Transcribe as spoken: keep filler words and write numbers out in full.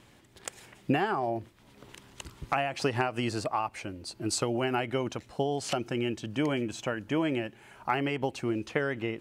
Now, I actually have these as options. And so when I go to pull something into doing, to start doing it, I'm able to interrogate